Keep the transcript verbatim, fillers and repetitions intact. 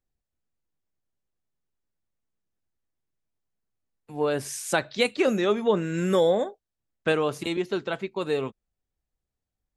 Pues aquí, aquí donde yo vivo, no, pero sí he visto el tráfico de